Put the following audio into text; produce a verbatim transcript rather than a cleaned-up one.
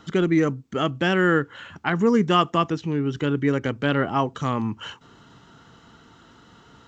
was going to be a, a better. I really thought thought this movie was going to be like a better outcome.